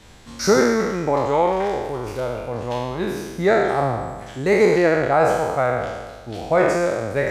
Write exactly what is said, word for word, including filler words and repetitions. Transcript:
Schönen Buongiorno und der Buongiorno ist hier am legendären Geisteraufrein, wo heute am